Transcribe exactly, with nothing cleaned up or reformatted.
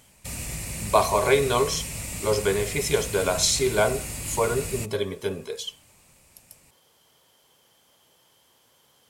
Bajo Reynolds, los beneficios de la Sealand fueron intermitentes.